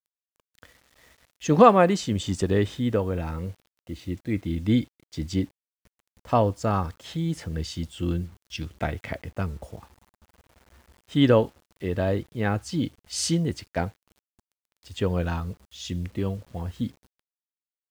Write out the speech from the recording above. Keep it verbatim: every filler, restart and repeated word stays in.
想看卖，你是毋是一个喜乐的人？其实对伫你一日透早起床的时阵，就大概会当看。喜乐会来迎接新的一天，这种的人心中欢喜。